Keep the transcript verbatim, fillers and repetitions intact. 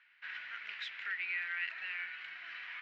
That looks prettier right there.